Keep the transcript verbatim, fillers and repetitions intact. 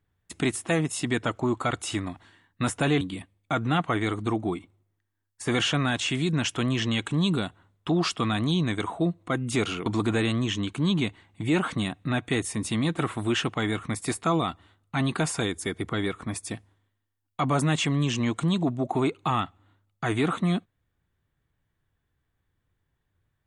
представить себе такую картину. На столе книги, одна поверх другой. Совершенно очевидно, что нижняя книга ту, что на ней наверху поддерживает. Благодаря нижней книге верхняя на пять сантиметров выше поверхности стола, а не касается этой поверхности. Обозначим нижнюю книгу буквой А, а верхнюю